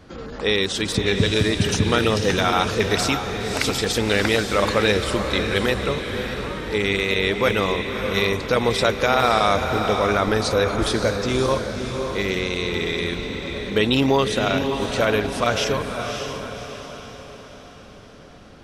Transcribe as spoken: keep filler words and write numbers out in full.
Eh, soy secretario de Derechos Humanos de la A G T S I P, Asociación Gremial de Trabajadores del Subte y Premetro. Eh, bueno, eh, estamos acá junto con la mesa de juicio y castigo. Eh, venimos a escuchar el fallo